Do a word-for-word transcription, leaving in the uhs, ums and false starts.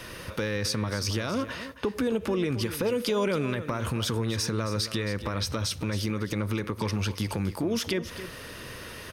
σε μαγαζιά, το οποίο είναι πολύ ενδιαφέρον και ωραίο είναι να υπάρχουν σε γωνιές της Ελλάδας και παραστάσεις που να γίνονται και να βλέπει ο κόσμος εκεί κωμικούς και